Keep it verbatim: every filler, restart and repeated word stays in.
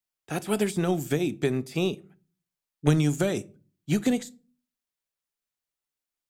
That's why there's no vape in Team. When you vape, you can... Ex-